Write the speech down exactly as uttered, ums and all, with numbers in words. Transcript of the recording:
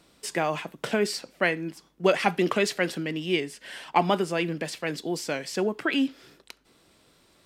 this girl have a close friends, well, have been close friends for many years. Our mothers are even best friends also. So we're pretty